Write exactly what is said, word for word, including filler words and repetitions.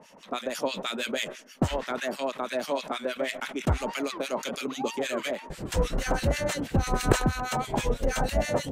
J de J de B, J de J de J de B. Aquí están los peloteros que todo el mundo quiere ver.